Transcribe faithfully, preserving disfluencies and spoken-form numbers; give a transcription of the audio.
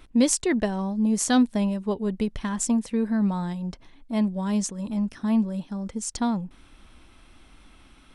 Mister Bell knew something of what would be passing through her mind, and wisely and kindly held his tongue.